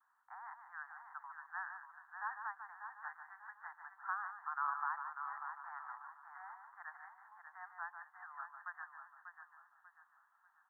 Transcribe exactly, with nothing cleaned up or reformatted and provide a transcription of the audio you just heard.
And irresistible desserts start by saving just three percent with Prime on all body care and candles. Then get a fifteen step budget tour for the